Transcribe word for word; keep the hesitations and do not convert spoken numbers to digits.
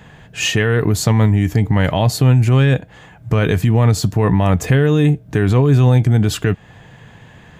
Share it with someone who you think might also enjoy it. But if you want to support monetarily, there's always a link in the description.